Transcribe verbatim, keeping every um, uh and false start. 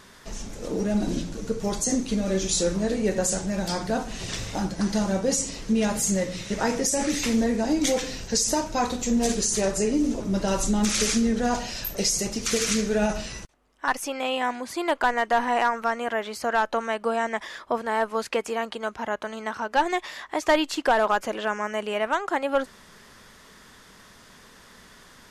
Ուրեմն կփորձեն կինոռեժիսորները, երիտասարդները հարգավ ընդհանրապես միացնել։ Եվ այդ տեսակի ֆիլմեր կային, որ հստակ բարդություններ կստեղծեին մտածման տեխնիկի վրա, էսթետիկ տեխնիկի վրա։ Արսինեի ամուսինը կանադահայ անվանի ռեժիսոր Ատոմ Էգոյանը, ով նաև Ոսկե ծիրան կինոփառատոնի նախագահն է, այս տարի չի կարողացել ժամանել Երևան, քանի որ